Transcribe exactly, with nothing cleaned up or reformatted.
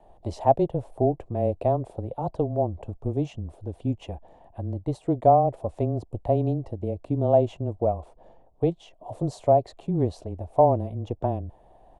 This habit of thought may account for the utter want of provision for the future and the disregard for things pertaining to the accumulation of wealth, which often strikes curiously the foreigner in Japan.